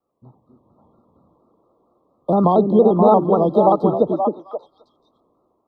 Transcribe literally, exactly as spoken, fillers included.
Am I good enough when I get out to